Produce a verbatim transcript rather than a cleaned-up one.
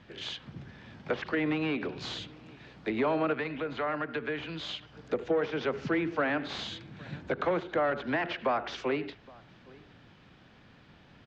The Screaming Eagles, the Yeomen of England's armored divisions, the forces of Free France, the Coast Guard's Matchbox fleet,